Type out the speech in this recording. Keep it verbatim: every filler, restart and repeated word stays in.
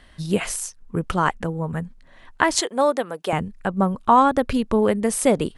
"Yes," replied the woman. "I should know them again among all the people in the city."